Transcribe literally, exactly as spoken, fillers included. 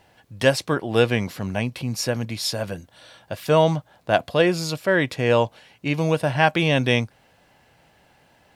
Desperate Living from nineteen seventy-seven, a film that plays as a fairy tale even with a happy ending.